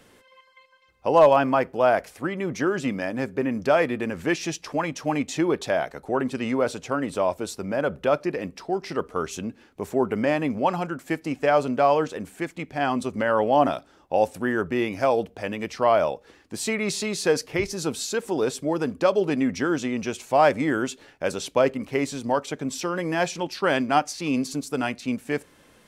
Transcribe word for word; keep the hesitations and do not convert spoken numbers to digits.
Hello, I'm Mike Black. Three New Jersey men have been indicted in a vicious twenty twenty-two attack. According to the U S Attorney's Office, the men abducted and tortured a person before demanding one hundred fifty thousand dollars and fifty pounds of marijuana. All three are being held pending a trial. The C D C says cases of syphilis more than doubled in New Jersey in just five years, as a spike in cases marks a concerning national trend not seen since the nineteen fifties.